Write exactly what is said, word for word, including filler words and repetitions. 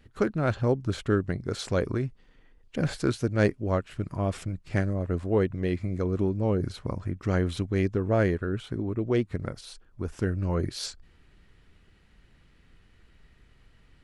He could not help disturbing this slightly, just as the night watchman often cannot avoid making a little noise while he drives away the rioters who would awaken us with their noise.